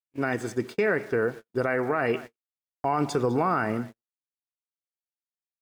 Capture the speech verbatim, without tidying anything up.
recognizes the character that I write onto the line